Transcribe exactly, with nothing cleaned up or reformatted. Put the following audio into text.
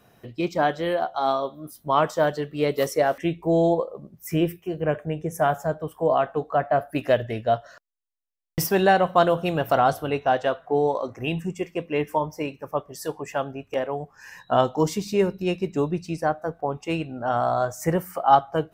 ये चार्जर अ, smart charger भी है, जैसे आप बैटरी को सेफ के रखने के साथ-साथ उसको ऑटो कट ऑफ भी कर देगा। बिस्मिल्लाहिर्रहमानिर्रहीम, मैं फराज मलिक आज आपको ग्रीन फ्यूचर के प्लेटफॉर्म से एक दफ़ा फिर से खुशामदीद कह रहा हूँ। कोशिश ये होती है कि जो भी चीज़ आप तक पहुँचे सिर्फ आप तक